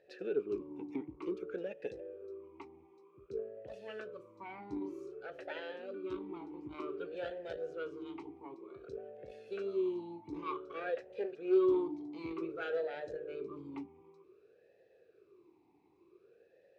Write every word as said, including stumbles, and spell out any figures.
intuitively interconnected. One of the first of five young mothers of the Young Mothers Residential Program. See how art can build and revitalize a neighborhood.